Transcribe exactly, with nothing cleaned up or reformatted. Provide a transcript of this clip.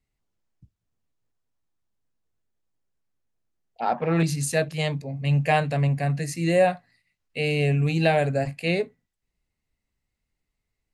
Ah, pero lo hiciste a tiempo. Me encanta, me encanta esa idea. Eh, Luis, la verdad es que